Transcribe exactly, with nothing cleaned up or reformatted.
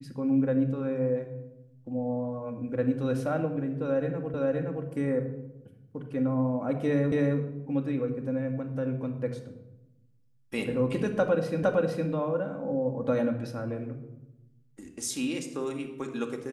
hice con un granito de, como un granito de sal o un granito de arena, por de arena, porque, porque no, hay que, que, como te digo, hay que tener en cuenta el contexto. Pero, Pero, ¿qué te está pareciendo, está pareciendo ahora o, o todavía no empiezas a leerlo? eh, sí, estoy, pues lo que te